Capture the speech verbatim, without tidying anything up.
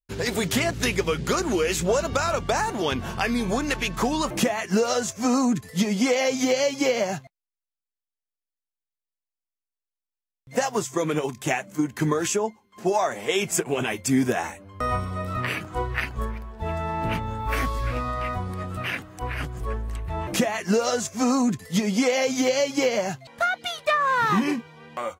If we can't think of a good wish, what about a bad one? I mean, wouldn't it be cool if Cat loves food? Yeah, yeah, yeah, yeah. That was from an old cat food commercial. Poir hates it when I do that. Cat loves food. Yeah, yeah, yeah, yeah. Puppy dog! Uh,